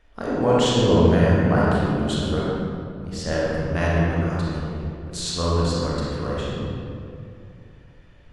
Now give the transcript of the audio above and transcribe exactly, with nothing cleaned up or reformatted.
"I once knew a man like you, Lucifer," he said with maddening monotony and slowness of articulation.